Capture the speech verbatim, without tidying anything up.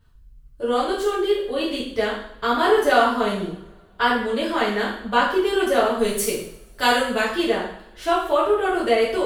রণচণ্ডীর ওই দিকটা আমারও যাওয়া হয়নি, আর মনে হয় না বাকিদেরও যাওয়া হয়েছে, কারণ বাকিরা সব ফটো টটো দেয় তো।